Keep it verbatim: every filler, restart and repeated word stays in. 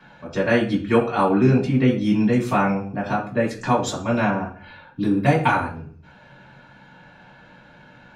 จะได้หยิบยกเอาเรื่องที่ได้ยินได้ฟังนะครับได้เข้าสัมมนาหรือได้อ่าน